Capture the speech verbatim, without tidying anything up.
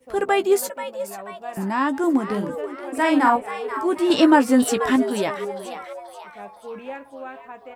फोरबायदि सुबुङा गोमोदों, जायनाव गुदि इमारजेन्सि फान्ड गैया।